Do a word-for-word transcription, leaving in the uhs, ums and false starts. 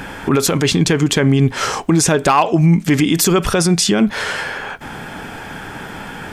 oder zu irgendwelchen Interviewterminen und ist halt da, um W W E zu repräsentieren.